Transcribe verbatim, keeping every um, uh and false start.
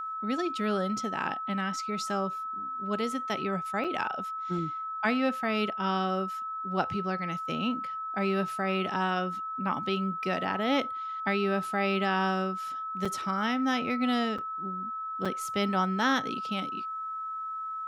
really drill into that and ask yourself, what is it that you're afraid of? Mm. Are you afraid of what people are going to think? Are you afraid of not being good at it? Are you afraid of the time that you're going to like spend on that, that you can't, you,